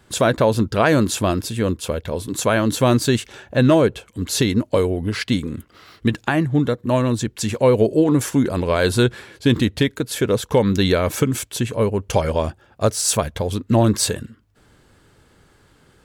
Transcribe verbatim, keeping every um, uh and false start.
zweitausenddreiundzwanzig und zweitausendzweiundzwanzig erneut um zehn Euro gestiegen. Mit hundertneunundsiebzig Euro ohne Frühanreise sind die Tickets für das kommende Jahr fünfzig Euro teurer als zweitausendneunzehn.